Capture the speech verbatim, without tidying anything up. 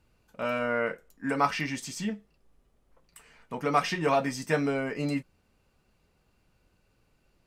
euh, le marché juste ici. Donc le marché, il y aura des items euh, inédits.